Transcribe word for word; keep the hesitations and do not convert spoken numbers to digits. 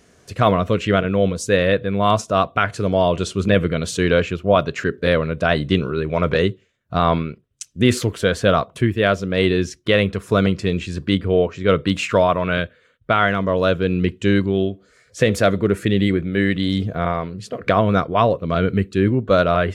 to come, and I thought she ran enormous there. Then last start, back to the mile, just was never going to suit her. She was wide the trip there on a day you didn't really want to be. Um, this looks her setup, two thousand metres, getting to Flemington. She's a big hawk. She's got a big stride on her. Barrier number eleven, McDougall, seems to have a good affinity with Moody. Um, he's not going that well at the moment, McDougall, but uh,